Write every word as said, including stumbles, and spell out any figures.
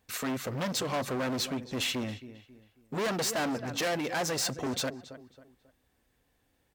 Free from Mental Health Awareness Week this year. We understand that the journey as a supporter